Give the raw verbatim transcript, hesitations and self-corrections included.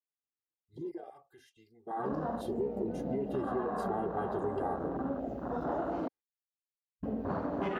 Liga abgestiegen waren, zurück und spielte hier zwei weitere Jahre.